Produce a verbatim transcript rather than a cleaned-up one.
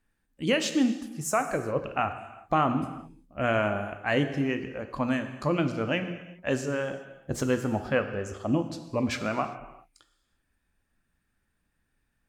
יש מין תפיסה כזאת, אה, פעם אה, הייתי קונה כל מיני דברים איזה, אצל איזה מוכר באיזה חנות, לא משנה מה.